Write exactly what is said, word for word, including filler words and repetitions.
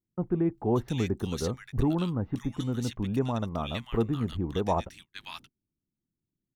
ഭ്രൂണത്തിലെ കോശമെടുക്കുന്നത് ഭ്രൂണം നശിപ്പിക്കുന്നതിന് തുല്യമാണെന്നാണ് പ്രതിനിധിയുടെ വാദം.